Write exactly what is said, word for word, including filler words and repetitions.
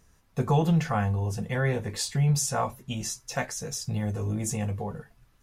The Golden Triangle is an area of extreme southeast Texas near the Louisiana border.